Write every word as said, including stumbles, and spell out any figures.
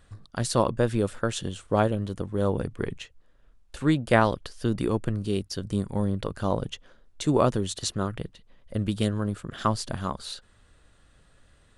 I saw a bevy of hearses ride under the railway bridge. Three galloped through the open gates of the Oriental College. Two others dismounted and began running from house to house.